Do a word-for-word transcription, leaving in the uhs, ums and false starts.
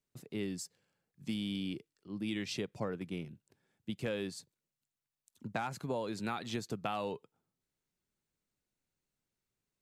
is the leadership part of the game, because basketball is not just about